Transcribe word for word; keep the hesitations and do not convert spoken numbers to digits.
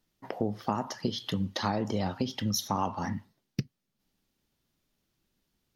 Pro Fahrtrichtung Teil der Richtungsfahrbahn.